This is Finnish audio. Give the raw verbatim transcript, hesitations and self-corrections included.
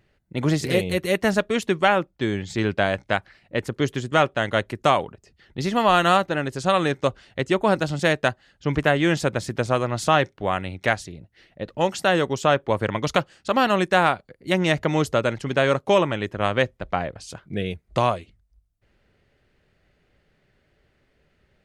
Niin kuin siis, niin. Et, et, ethän sä pysty välttyyn siltä, että et sä pystyisit välttämään kaikki taudit. Niin siis mä vaan aina ajattelen, että se salaliitto, että jokuhan tässä on se, että sun pitää jynssätä sitä saatana saippua niihin käsiin. Että onko tää joku saippuafirma? Koska samaan oli tää, jengi ehkä muistaa tämän, että sun pitää juoda kolme litraa vettä päivässä. Niin. Tai